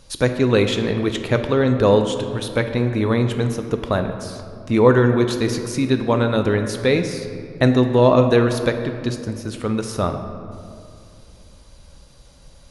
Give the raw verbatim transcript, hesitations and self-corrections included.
speculation in which Kepler indulged respecting the arrangements of the planets, the order in which they succeeded one another in space, and the law of their respective distances from the Sun.